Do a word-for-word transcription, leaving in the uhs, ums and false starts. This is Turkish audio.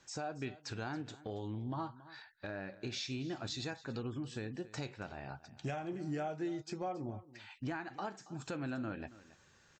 bir trend olma e, eşiğini aşacak kadar uzun süredir tekrar hayatım. Yani bir iade itibar mı? Yani artık muhtemelen öyle.